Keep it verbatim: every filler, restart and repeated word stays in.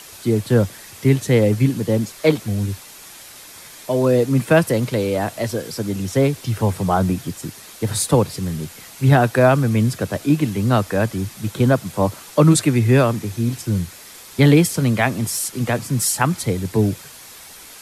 direktør, deltager i Vild med Dans, alt muligt. Og øh, min første anklage er, altså som jeg lige sagde, de får for meget medietid. Jeg forstår det simpelthen ikke. Vi har at gøre med mennesker, der ikke længere gør det, vi kender dem for, og nu skal vi høre om det hele tiden. Jeg læste sådan en gang en, en gang sådan en samtalebog